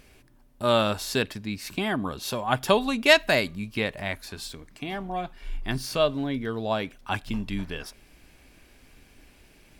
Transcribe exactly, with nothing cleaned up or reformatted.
uh, set to these cameras. So I totally get that. You get access to a camera, and suddenly you're like, I can do this.